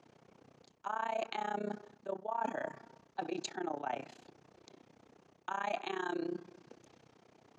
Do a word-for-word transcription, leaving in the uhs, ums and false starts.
I am the water of eternal life. I am